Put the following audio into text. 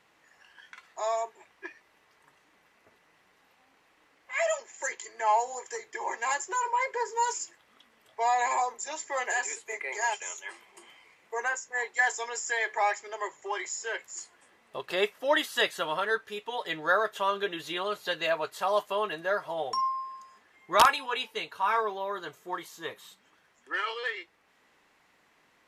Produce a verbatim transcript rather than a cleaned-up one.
Um, I don't freaking know if they do or not. It's none of my business. But, um, just for an estimated guess, for an estimated guess, I'm going to say approximate number forty-six. Okay, forty-six of one hundred people in Rarotonga, New Zealand said they have a telephone in their home. Roddy, what do you think? Higher or lower than forty-six? Really?